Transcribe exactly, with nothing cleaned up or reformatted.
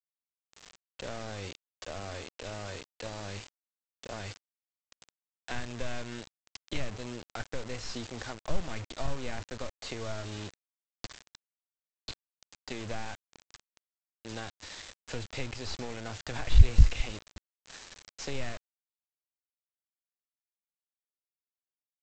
die, die, die, die, die. And um, yeah, then I built this so you can come. Oh my, oh yeah, I forgot to um do that. And that, because pigs are small enough to actually escape. So yeah.